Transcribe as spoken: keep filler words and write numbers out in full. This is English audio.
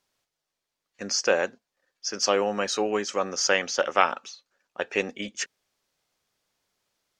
Instead, since I almost always run the same set of apps, I pin each